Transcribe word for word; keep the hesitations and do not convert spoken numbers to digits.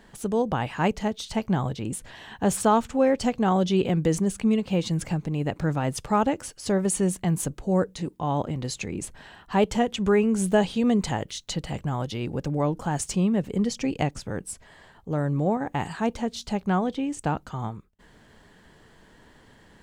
Possible by High Touch Technologies, a software technology and business communications company that provides products, services, and support to all industries. High Touch brings the human touch to technology with a world-class team of industry experts. Learn more at high touch technologies dot com.